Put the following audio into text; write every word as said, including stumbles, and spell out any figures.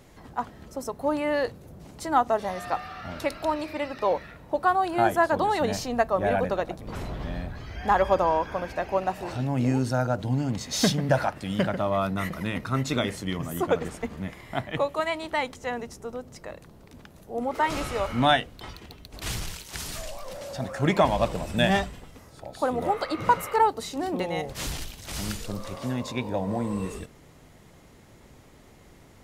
あ、そうそう、こういう地の跡あるじゃないですか、はい、血痕に触れると他のユーザーがどのように死んだかを見ることができます。なるほど、この人はこんなふうに他のユーザーがどのようにして死んだかっていう言い方はなんかね勘違いするような言い方ですけどね。はい、ここねに体来ちゃうんでちょっとどっちか重たいんですよ。うまい。ちゃんと距離感分かってますね。ね、これもう本当一発食らうと死ぬんでね。本当に敵の一撃が重いんですよ。